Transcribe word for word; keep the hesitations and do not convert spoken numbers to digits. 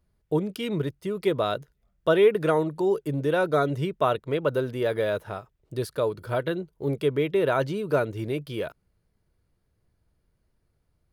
उनकी मृत्यु के बाद, परेड ग्राउंड को इंदिरा गांधी पार्क में बदल दिया गया था, जिसका उद्घाटन उनके बेटे राजीव गांधी ने किया।